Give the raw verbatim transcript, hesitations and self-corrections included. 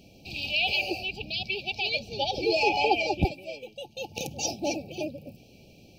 You just need to not be hit by the ball.